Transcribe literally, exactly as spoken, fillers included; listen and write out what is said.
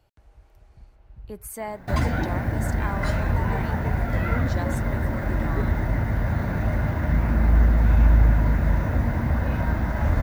It's said that the darkest hour of the night came just before the dawn.